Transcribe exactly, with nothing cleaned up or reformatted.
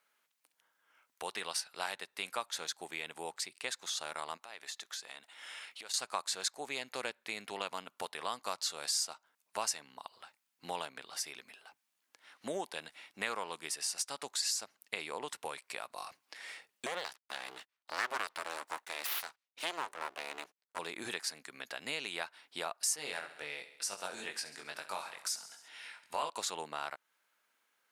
Potilas lähetettiin kaksoiskuvien vuoksi keskussairaalan päivystykseen, jossa kaksoiskuvien todettiin tulevan potilaan katsoessa vasemmalle molemmilla silmillä. Muuten neurologisessa statuksessa ei ollut poikkeavaa. Yllättäen laboratoriokokeissa hemoglobiini oli yhdeksänkymmentäneljä ja C R P sata yhdeksänkymmentäkahdeksan. Valkosolumäärä